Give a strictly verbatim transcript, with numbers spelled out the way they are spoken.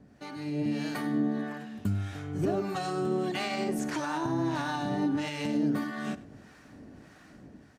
The moon is climbing.